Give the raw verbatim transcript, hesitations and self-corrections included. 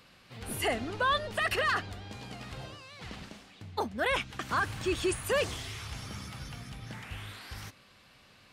千本桜。おのれ、発揮必須。